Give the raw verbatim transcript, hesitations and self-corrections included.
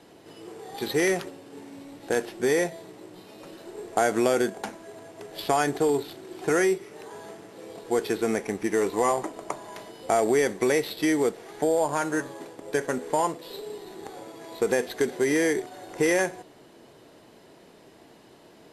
Just here, that's there. I have loaded SignTools three, which is in the computer as well. Uh, we have blessed you with four hundred different fonts, so that's good for you. Here